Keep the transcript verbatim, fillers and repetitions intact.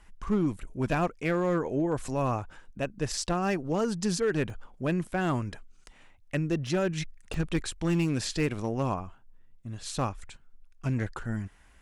proved without error or flaw that the sty was deserted when found, and the judge kept explaining the state of the law in a soft undercurrent.